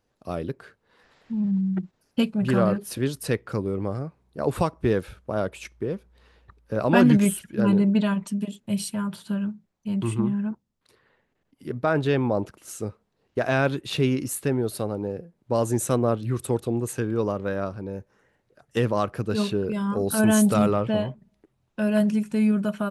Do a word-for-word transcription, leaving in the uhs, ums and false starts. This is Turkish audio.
aylık. Hmm. Tek mi Bir artı kalıyorsun? bir tek kalıyorum aha. Ya ufak bir ev, bayağı küçük bir ev. E, ama Ben de büyük lüks yani. ihtimalle bir artı bir eşya tutarım diye Hı hı. düşünüyorum. Ya bence en mantıklısı. Ya eğer şeyi istemiyorsan hani bazı insanlar yurt ortamında seviyorlar veya hani ev Yok arkadaşı ya olsun isterler falan. öğrencilikte öğrencilikte yurda